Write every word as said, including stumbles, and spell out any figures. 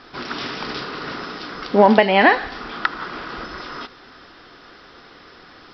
You want banana?